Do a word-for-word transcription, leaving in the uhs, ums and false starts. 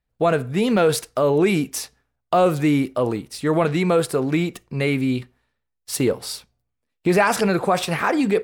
one of the most elite of the elites. You're one of the most elite Navy SEALs. He was asking her the question, how do you get